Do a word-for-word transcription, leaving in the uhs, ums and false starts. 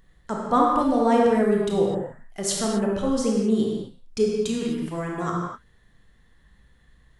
A bump on the library door, as from an opposing knee, did duty for a knock.